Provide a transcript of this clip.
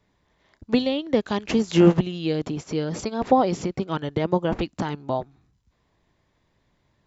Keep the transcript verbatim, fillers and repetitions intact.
belaying the country's Jubilee Year this year Singapore is sitting on a demographic time bomb